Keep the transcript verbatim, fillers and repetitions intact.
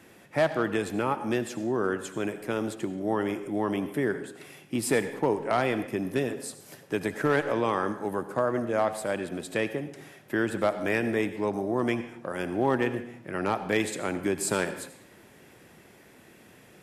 Happer does not mince words when it comes to warming, warming fears. He said, quote, "I am convinced that the current alarm over carbon dioxide is mistaken. Fears about man-made global warming are unwarranted and are not based on good science."